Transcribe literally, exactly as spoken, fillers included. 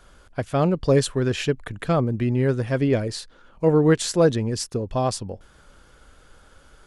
I found a place where the ship could come and be near the heavy ice, over which sledging is still possible.